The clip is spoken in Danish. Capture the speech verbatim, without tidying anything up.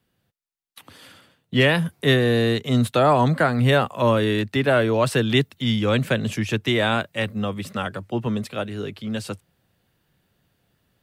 Ja, øh, en større omgang her, og øh, det, der jo også er lidt i øjenfaldene, synes jeg, det er, at når vi snakker brud på menneskerettigheder i Kina, så